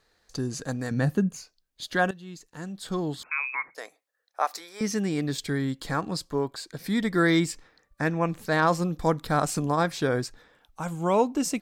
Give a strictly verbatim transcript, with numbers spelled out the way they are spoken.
and their methods, strategies, and tools. After years in the industry, countless books, a few degrees, and one thousand podcasts and live shows, I've rolled this